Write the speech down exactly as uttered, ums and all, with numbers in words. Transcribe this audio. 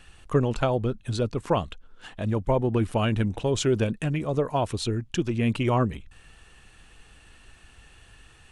Colonel Talbot is at the front, and you'll probably find him closer than any other officer to the Yankee Army.